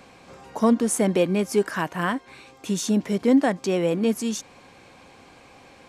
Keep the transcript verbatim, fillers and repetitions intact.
kondu sembe nezu kata tishin pedunda dewe nezu